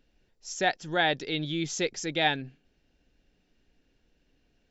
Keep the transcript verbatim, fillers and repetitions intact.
Set red in U six again.